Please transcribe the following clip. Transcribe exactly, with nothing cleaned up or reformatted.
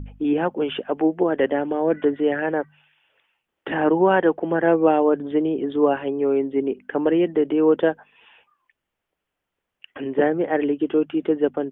ya kunshi abubuwa da dama wadda zai hana taruwa da kuma rabawar jini zuwa hanyoyin jini, kamar yadda dai wata jami'ar likitoci ta Japan